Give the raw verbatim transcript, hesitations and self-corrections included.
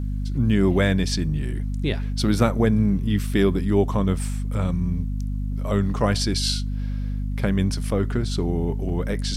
new awareness in you. Yeah. So is that when you feel that your kind of um, own crisis came into focus, or, or exercise